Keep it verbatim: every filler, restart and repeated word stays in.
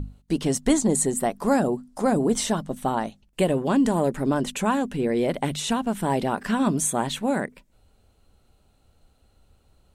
Because businesses that grow, grow with Shopify. Get a one dollar per month trial period at shopify dot com slash work.